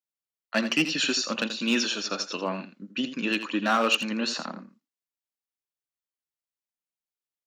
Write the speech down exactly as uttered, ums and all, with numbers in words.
Ein griechisches und ein chinesisches Restaurant bieten ihre kulinarischen Genüsse an.